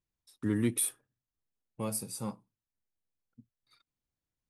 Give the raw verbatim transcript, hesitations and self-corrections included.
Le luxe. Ouais, c'est ça.